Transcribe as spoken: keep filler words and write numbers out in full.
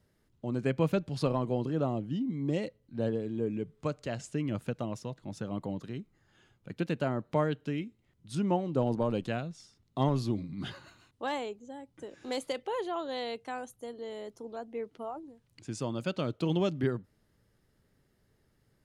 On n'était pas fait pour se rencontrer dans la vie, mais le, le, le podcasting a fait en sorte qu'on s'est rencontrés. Fait que tout était un party du monde de onze barres de casse en Zoom. Ouais, exact. Mais c'était pas genre euh, quand c'était le tournoi de beer pong. C'est ça, on a fait un tournoi de beer